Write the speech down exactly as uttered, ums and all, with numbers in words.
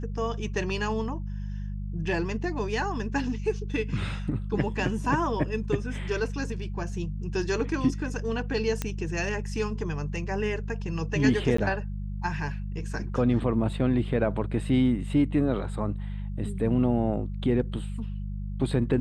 parte todo, y termina uno realmente agobiado mentalmente, como cansado. Entonces yo las clasifico así. Entonces yo lo que busco es una peli así, que sea de acción, que me mantenga alerta, que no tenga yo que Ligera, estar... Ajá, exacto. con información ligera, porque sí, sí tienes razón. Este, uno quiere pues, pues entender